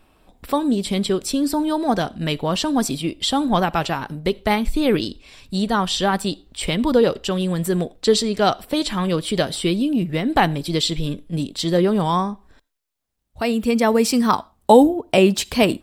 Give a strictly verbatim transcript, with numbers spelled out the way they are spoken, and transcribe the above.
风靡全球轻松幽默的美国生活喜剧《生活大爆炸》 Big Bang Theory 一到十二季全部都有中英文字幕，这是一个非常有趣的学英语原版美剧的视频，你值得拥有哦。欢迎添加微信号 O H K